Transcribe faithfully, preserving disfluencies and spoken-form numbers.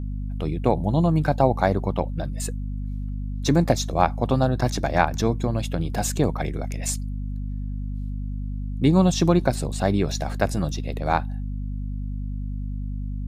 というと、物の見方を変えることなんです。自分たちとは異なる立場や状況の人に助けを借りるわけです。リンゴの搾りかすを再利用したふたつの事例では、